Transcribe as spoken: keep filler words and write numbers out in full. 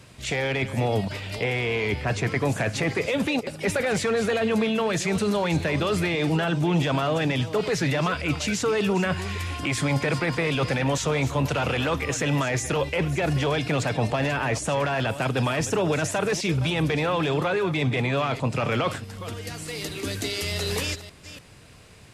Chévere, como eh, cachete con cachete. En fin, esta canción es del año mil novecientos noventa y dos de un álbum llamado En el Tope, se llama Hechizo de Luna y su intérprete lo tenemos hoy en Contrarreloj, es el maestro Edgar Joel, que nos acompaña a esta hora de la tarde. Maestro, buenas tardes y bienvenido a W Radio y bienvenido a Contrarreloj.